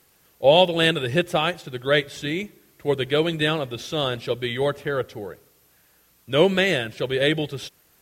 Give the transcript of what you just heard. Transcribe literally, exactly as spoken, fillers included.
All the land of the Hittites to the great sea, toward the going down of the sun, shall be your territory. No man shall be able to